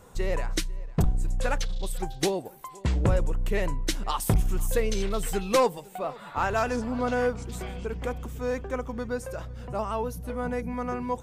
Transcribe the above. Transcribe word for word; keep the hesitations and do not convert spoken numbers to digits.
شارع سبتلك مصروف بابا جوايا بركان اعصر في لساني ينزل لافا على عليهم انا ابليس تركاتكم في الكلاكم ببسته لو عاوزت تبقى نجم انا المخ